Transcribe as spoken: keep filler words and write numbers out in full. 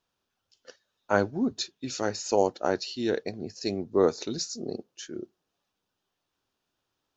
I would if I thought I'd hear anything worth listening to.